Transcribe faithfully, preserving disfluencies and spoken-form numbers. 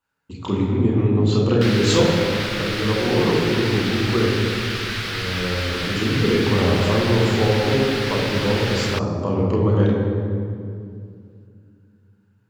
Piccoli, quindi non non saprei dire so fare il lavoro che comunque, ehm, i genitori ancora fanno foto, qualche volta stampano e poi magari